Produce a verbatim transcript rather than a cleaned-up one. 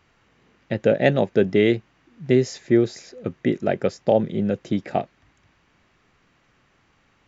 at the end of the day this feels A bit like A storm in A teacup